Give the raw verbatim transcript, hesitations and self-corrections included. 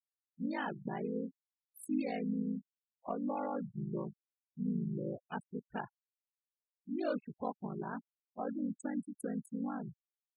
ní àgbáyé tí ẹni ọlọ́rọ̀ jùlọ ní ilẹ̀ Áfíríkà. Ní oṣù kọkànlá ọdún twenty twenty-one,